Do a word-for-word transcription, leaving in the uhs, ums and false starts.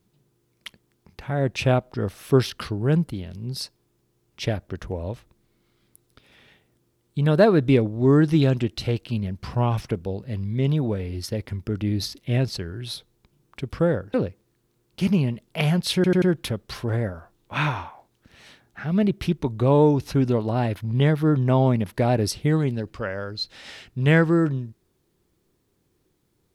entire chapter of First Corinthians, chapter twelve. You know, that would be a worthy undertaking and profitable in many ways that can produce answers to prayer. Really, getting an answer to prayer. Wow. How many people go through their life never knowing if God is hearing their prayers, never